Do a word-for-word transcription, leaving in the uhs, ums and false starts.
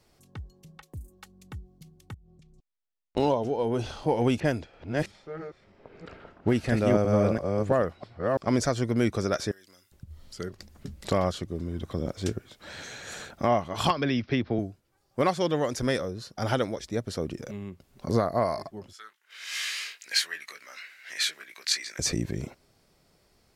Oh, what a, what a weekend. Next weekend, uh, uh, uh, bro. I'm in such a good mood because of that series, man. So, such a good mood because of that series. Oh, I can't believe people... When I saw the Rotten Tomatoes and I hadn't watched the episode yet, mm. I was like, oh, it's really good, man. It's a really good season of T V.